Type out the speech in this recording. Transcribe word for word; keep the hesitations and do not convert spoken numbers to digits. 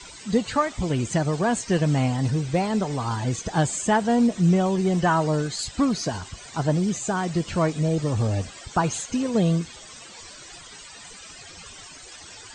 Detroit police have arrested a man who vandalized a seven million dollars spruce-up of an East Side Detroit neighborhood by stealing